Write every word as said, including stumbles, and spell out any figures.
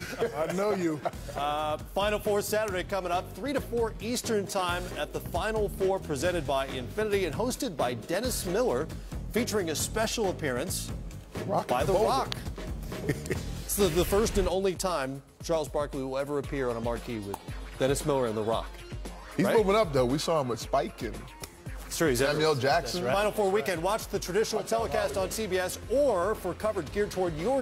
I know you. Uh, Final Four Saturday coming up, three to four Eastern time at the Final Four presented by Infiniti and hosted by Dennis Miller, featuring a special appearance Rock by The Rock. It's the, the first and only time Charles Barkley will ever appear on a marquee with Dennis Miller and The Rock. He's right? moving up, though. We saw him with Spike and sure, Samuel Jackson. Right. Final Four weekend. Watch the traditional telecast on C B S or for coverage geared toward your